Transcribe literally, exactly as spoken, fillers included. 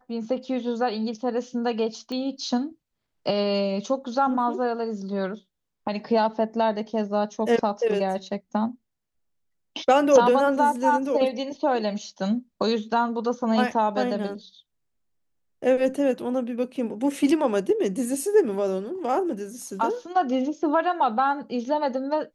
bin sekiz yüzler İngiltere'sinde geçtiği için e, çok güzel Hı hı. manzaralar izliyoruz. Hani kıyafetler de keza çok Evet, tatlı evet. gerçekten. Ben de o Sen bana dönem zaten dizilerinde o sevdiğini söylemiştin. O yüzden bu da sana A- hitap aynen. edebilir. Evet, evet, ona bir bakayım. Bu film ama değil mi? Dizisi de mi var onun? Var mı dizisi de? Aslında dizisi var ama ben izlemedim ve